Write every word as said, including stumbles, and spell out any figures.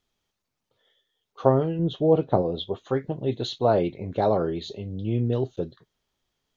Crone's watercolors were frequently displayed in galleries in New Milford.